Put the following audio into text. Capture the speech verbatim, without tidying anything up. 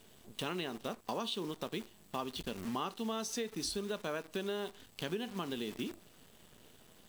ජනන යන්ත්‍රත් අවශ්‍ය වුණොත් අපි පාවිච්චි කරනවා. මාර්තු මාසයේ තිස් වෙනිදා පැවැත්වෙන කැබිනට් මණ්ඩලයේදී